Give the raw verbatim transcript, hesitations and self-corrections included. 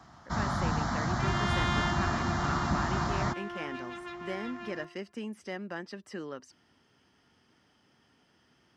saving thirty-three percent with Thyme on body care and candles. Then get a fifteen stem bunch of tulips.